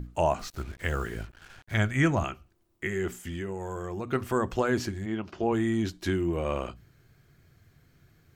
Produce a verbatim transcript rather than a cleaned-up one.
Austin area. And Elon, if you're looking for a place and you need employees to uh,